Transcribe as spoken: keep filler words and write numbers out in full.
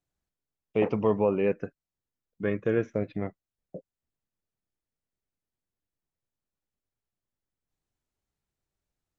Feito borboleta. Bem interessante mesmo.